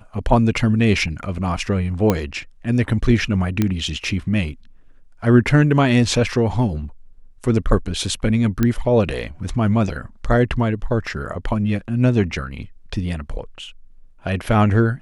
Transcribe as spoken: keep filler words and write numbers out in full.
upon the termination of an Australian voyage and the completion of my duties as chief mate, I returned to my ancestral home for the purpose of spending a brief holiday with my mother prior to my departure upon yet another journey to the Antipodes. I had found her